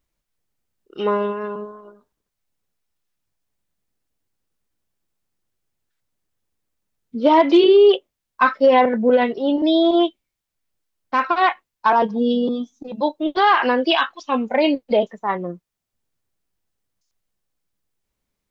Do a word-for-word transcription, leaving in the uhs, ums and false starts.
Ma- Jadi akhir bulan ini kakak lagi sibuk nggak? Nanti aku samperin deh ke sana.